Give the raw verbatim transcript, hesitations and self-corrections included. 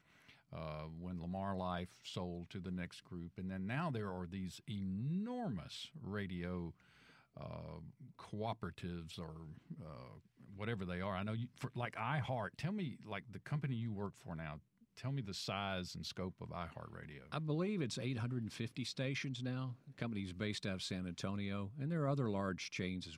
uh, when Lamar Life sold to the next group. And then now there are these enormous radio uh, cooperatives or uh, whatever they are. I know, you, for, like iHeart, tell me, like the company you work for now, tell me the size and scope of iHeartRadio. I believe it's eight hundred fifty stations now. The company's based out of San Antonio, and there are other large chains as